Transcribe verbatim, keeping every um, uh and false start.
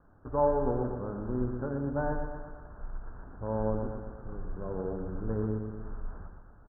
It's all over, we turn back on the lonely